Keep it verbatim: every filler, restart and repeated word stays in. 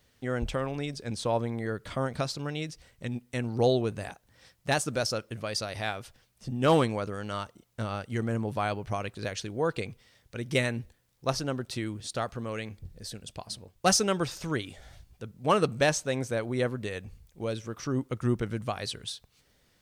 your internal needs and solving your current customer needs, and, and roll with that. That's the best advice I have to knowing whether or not uh, your minimal viable product is actually working. But again, lesson number two, start promoting as soon as possible. Lesson number three, the, one of the best things that we ever did was recruit a group of advisors.